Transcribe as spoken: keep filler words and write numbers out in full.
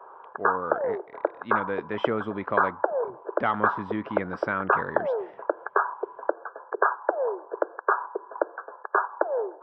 or you know, the the shows will be called like Damo Suzuki and the Sound Carriers.